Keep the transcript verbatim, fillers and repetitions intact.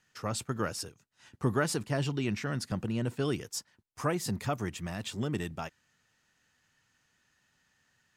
Trust Progressive. Progressive Casualty Insurance Company and Affiliates. Price and coverage match limited by...